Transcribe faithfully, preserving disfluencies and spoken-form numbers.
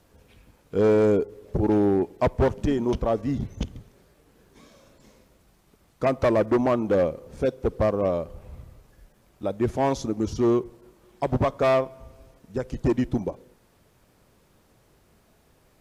euh, pour apporter notre avis quant à la demande faite par euh, la défense de M. Aboubakar Diakité Ditumba.